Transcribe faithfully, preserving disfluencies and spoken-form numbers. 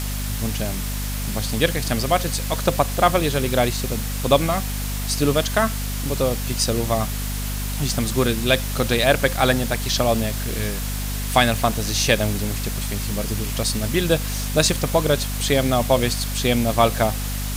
Włączyłem właśnie gierkę, chciałem zobaczyć. Octopath Travel, jeżeli graliście, to podobna stylóweczka, bo to pikselowa, gdzieś tam z góry lekko J R P G, ale nie taki szalony jak Final Fantasy siedem, gdzie musicie poświęcić bardzo dużo czasu na buildy. Da się w to pograć, przyjemna opowieść, przyjemna walka